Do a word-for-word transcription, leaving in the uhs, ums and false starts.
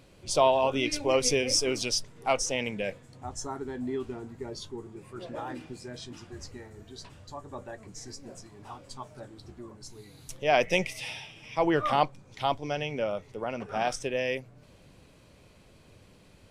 You saw all the explosives. It was just outstanding day. Outside of that kneel down, you guys scored in the first nine possessions of this game. Just talk about that consistency and how tough that is to do in this league. Yeah, I think how we were comp- complimenting the, the run in the pass today,